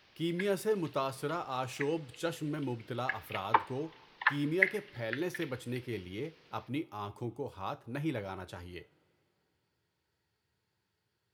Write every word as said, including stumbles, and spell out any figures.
کیمیا سے متاثرہ آشوب چشم میں مبتلا افراد کو کیمیا کے پھیلنے سے بچنے کے لیے اپنی آنکھوں کو ہاتھ نہیں لگانا چاہیے۔